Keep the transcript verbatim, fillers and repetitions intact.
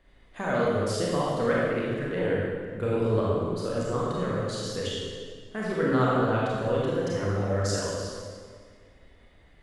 Harold would slip off directly after dinner, going alone so as not to arouse suspicion, as we were not allowed to go into the town by ourselves.